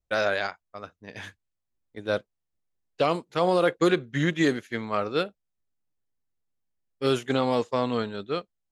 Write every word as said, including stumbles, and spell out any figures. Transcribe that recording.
Birader ya falan diye gider. Tam, tam olarak böyle Büyü diye bir film vardı. Özgün Amal falan oynuyordu.